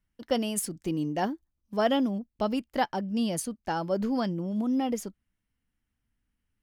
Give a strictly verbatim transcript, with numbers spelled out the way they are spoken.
ನಾಲ್ಕನೇ ಸುತ್ತಿನಿಂದ, ವರನು ಪವಿತ್ರ ಅಗ್ನಿಯ ಸುತ್ತ ವಧುವನ್ನು ಮುನ್ನಡೆಸುತ್ತಾನೆ.